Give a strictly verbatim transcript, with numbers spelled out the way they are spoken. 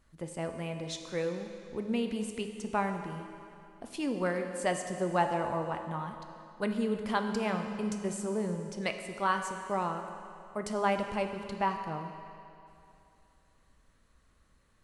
This outlandish crew would maybe speak to Barnaby, a few words as to the weather or what-not, when he would come down into the saloon to mix a glass of grog or to light a pipe of tobacco.